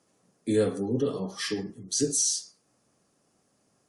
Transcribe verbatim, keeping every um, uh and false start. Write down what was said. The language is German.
Er wurde auch schon im Sitz